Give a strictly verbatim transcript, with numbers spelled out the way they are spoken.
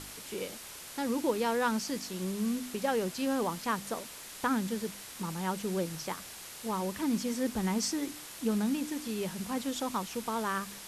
决。那如果要让事情比较有机会往下走，当然就是妈妈要去问一下，哇，我看你其实本来是有能力自己很快就收好书包啦，